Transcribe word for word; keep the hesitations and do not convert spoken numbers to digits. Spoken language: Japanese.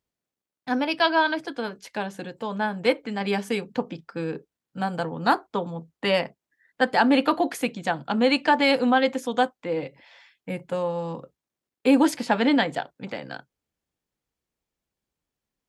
アメリカ側の人たちからすると、なんでってなりやすいトピックなんだろうなと思って、だってアメリカ国籍じゃん。アメリカで生まれて育って、えっと、英語しか喋れないじゃんみたいな。